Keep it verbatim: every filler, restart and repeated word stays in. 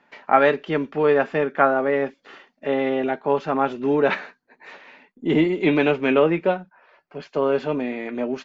a ver quién puede hacer cada vez eh, la cosa más dura y, y menos melódica, pues todo eso me, me gusta.